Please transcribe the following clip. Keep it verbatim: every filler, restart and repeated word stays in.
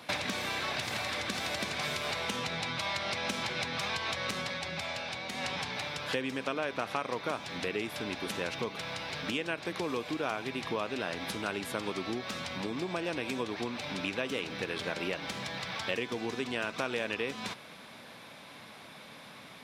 Heavy metala eta hard rocka bere izen dituzte askok. Bien arteko lotura agerikoa dela entzunal izango dugu mundu mailan egingo dugun bidaia interesgarrian. Herriko burdina atalean ere